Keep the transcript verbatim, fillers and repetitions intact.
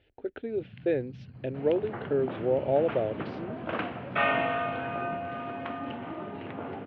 Quickly the fins and rolling curves were all about us.